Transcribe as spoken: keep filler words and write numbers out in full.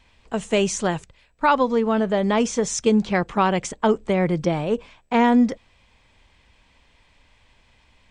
A facelift, probably one of the nicest skincare products out there today. And